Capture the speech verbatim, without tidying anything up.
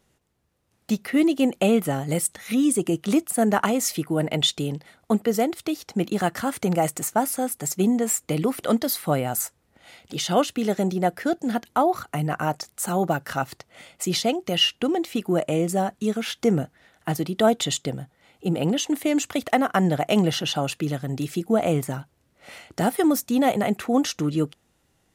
Die Königin Elsa lässt riesige, glitzernde Eisfiguren entstehen und besänftigt mit ihrer Kraft den Geist des Wassers, des Windes, der Luft und des Feuers. Die Schauspielerin Dina Kürten hat auch eine Art Zauberkraft. Sie schenkt der stummen Figur Elsa ihre Stimme, also die deutsche Stimme. Im englischen Film spricht eine andere englische Schauspielerin die Figur Elsa. Dafür muss Dina in ein Tonstudio